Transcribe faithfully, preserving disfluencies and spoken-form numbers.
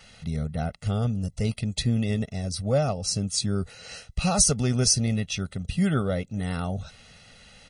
radio dot com, and that they can tune in as well. Since you're possibly listening at your computer right now,